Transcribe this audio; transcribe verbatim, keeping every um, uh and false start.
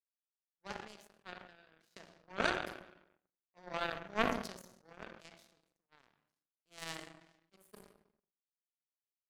what makes a partnership work, or more than just work, actually thrive. And it's the